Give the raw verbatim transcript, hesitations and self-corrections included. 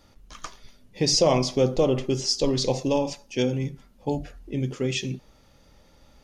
His songs were dotted with stories of love, journey, hope, immigration.